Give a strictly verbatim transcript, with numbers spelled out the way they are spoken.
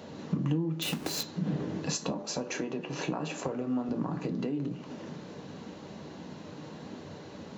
Blue chips stocks are traded with large volume on the market daily.